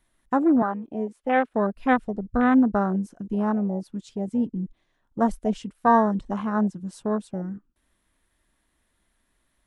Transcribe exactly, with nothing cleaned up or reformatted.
Everyone is therefore careful to burn the bones of the animals which he has eaten, lest they should fall into the hands of a sorcerer.